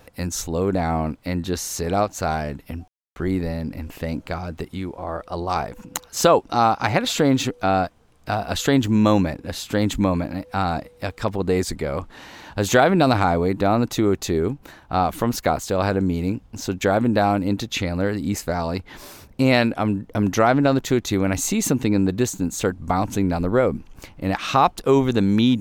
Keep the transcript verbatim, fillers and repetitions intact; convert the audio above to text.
and slow down and just sit outside and breathe in and thank God that you are alive. So uh, I had a strange, uh, uh, a strange moment, a strange moment uh, a couple of days ago. I was driving down the highway, down the two oh two uh, from Scottsdale. I had a meeting, so driving down into Chandler, the East Valley, and I'm I'm driving down the two oh two, and I see something in the distance start bouncing down the road, and it hopped over the median.